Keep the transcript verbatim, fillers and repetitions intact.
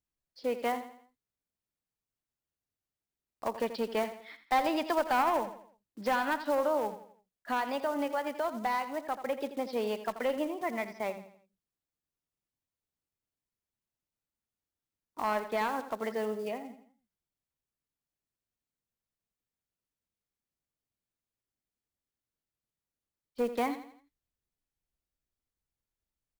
ठीक है। ओके ठीक है। पहले ये तो बताओ, जाना छोड़ो, खाने का होने के बाद ये तो बैग में कपड़े कितने चाहिए, कपड़े की नहीं करना डिसाइड? और क्या, कपड़े जरूरी है। ठीक है।